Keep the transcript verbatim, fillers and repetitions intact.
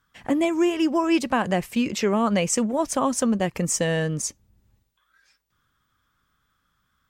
And they're really worried about their future, aren't they? So what are some of their concerns?